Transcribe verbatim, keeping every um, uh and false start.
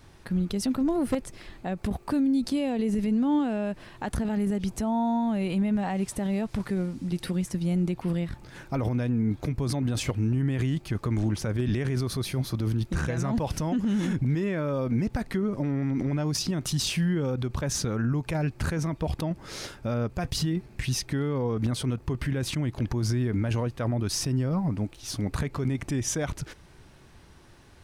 communication. Comment vous faites euh, pour communiquer euh, les événements euh, à travers les habitants et, et même à l'extérieur pour que les touristes viennent découvrir ? Alors on a une composante bien sûr numérique, comme vous le savez, les réseaux sociaux sont devenus Évidemment. très importants, mais, euh, mais pas que, on, on a aussi un tissu de presse local très important, euh, papier, puisque euh, bien sûr notre population est composée majoritairement de seniors, donc ils sont très connectés certes,